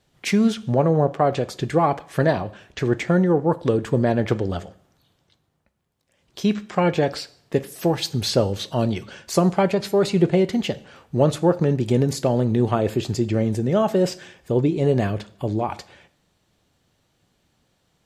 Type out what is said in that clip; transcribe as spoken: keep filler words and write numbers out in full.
Choose one or more projects to drop, for now, to return your workload to a manageable level. Keep projects that force themselves on you. Some projects force you to pay attention. Once workmen begin installing new high-efficiency drains in the office, they'll be in and out a lot.